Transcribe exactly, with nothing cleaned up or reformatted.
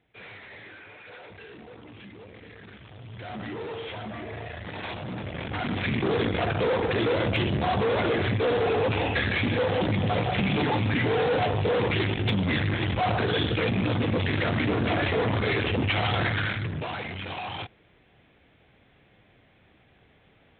Han sido el factor que lo ha llevado al esto. He sido un partido contigo, porque tú eres parte del reino de los que cambió la forma de escuchar.